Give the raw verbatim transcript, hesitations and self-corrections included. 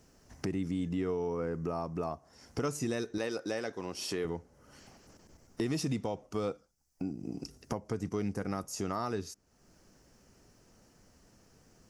per i video e bla bla. Però sì, lei, lei, lei la conoscevo. E invece di pop, pop tipo internazionale,